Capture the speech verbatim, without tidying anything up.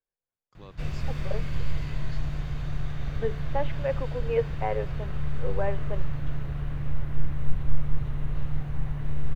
Claro. Mas sabes como é que eu conheço Harrison, o Harrison?